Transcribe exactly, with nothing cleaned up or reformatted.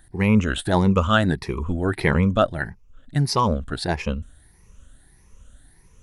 Rangers fell in behind the two who were carrying Butler in solemn procession.